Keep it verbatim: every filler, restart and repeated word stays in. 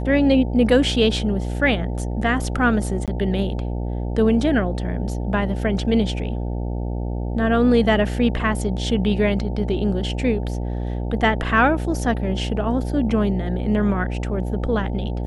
During the negotiation with France, vast promises had been made, though in general terms, by the French ministry. Not only that a free passage should be granted to the English troops, but that powerful succors should also join them in their march towards the Palatinate.